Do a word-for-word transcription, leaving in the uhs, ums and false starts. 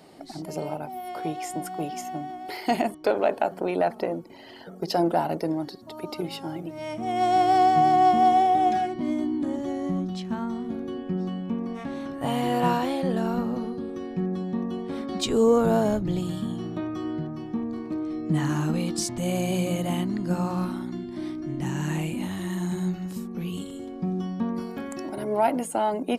And there's a lot of creaks and squeaks and stuff like that that we left in, which I'm glad. I didn't want it to be too shiny. That I love durably, now it's dead and gone, and I am free. When I'm writing a song, each